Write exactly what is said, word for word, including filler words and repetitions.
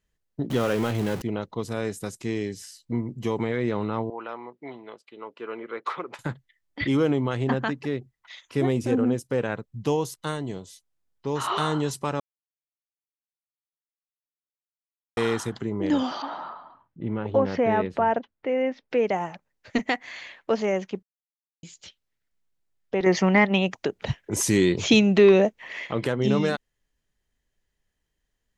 Y ahora imagínate una cosa de estas que es, mm, yo me veía una bola, mm, uy, no, es que no quiero ni recordar. Y bueno, imagínate que, que me hicieron Ujú. esperar dos años, dos años para ese primero. No. O sea, Imagínate eso. aparte de esperar. O sea, es que, triste, pero es una anécdota, Sí, sin duda. aunque a mí no me da, Y